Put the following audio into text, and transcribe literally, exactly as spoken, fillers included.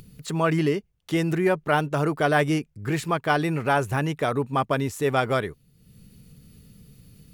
पचमढीले केन्द्रीय प्रान्तहरूका लागि ग्रीष्मकालीन राजधानीका रूपमा पनि सेवा गऱ्यो।